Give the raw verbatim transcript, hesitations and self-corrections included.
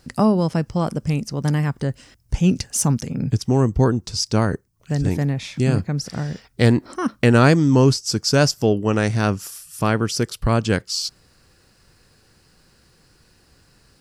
oh, well, if I pull out the paints, well, then I have to paint something. It's more important to start than to finish yeah. when it comes to art. And huh. and I'm most successful when I have five or six projects